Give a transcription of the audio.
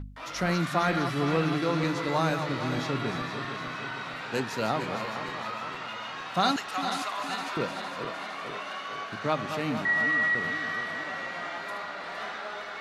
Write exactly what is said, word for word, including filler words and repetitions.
trained fighters were willing to go against Goliath because they're so big. They'd say, I'll go. Finally, Tom saw that quit. He probably shamed it.